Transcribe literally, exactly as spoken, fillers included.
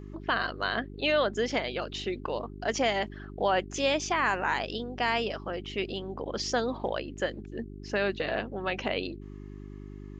法吗？因为我之前有去过，而且我接下来应该也会去英国生活一阵子，所以我觉得我们可以